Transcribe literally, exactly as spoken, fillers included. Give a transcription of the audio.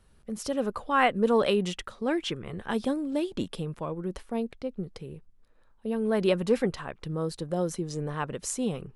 Instead of a quiet, middle-aged clergyman, a young lady came forward with frank dignity. A young lady of a different type to most of those he was in the habit of seeing.